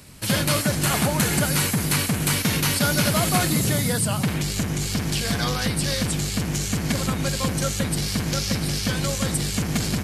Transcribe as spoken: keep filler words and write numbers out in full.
Generated, coming on minimal to beat, the beat is generated.